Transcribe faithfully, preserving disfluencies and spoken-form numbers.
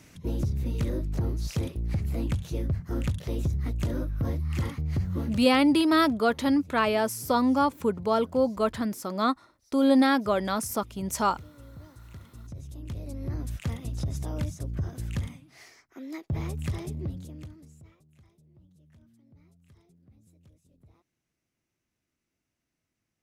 ब्यान्डीमा गठन प्रायः सङ्घ फुटबलको गठनसँग तुलना गर्न सकिन्छ।